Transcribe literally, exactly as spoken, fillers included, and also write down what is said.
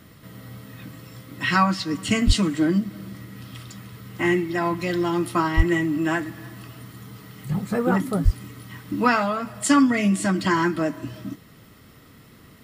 house with ten children, and all get along fine, and not... Don't say rough. Well, some rain sometime, but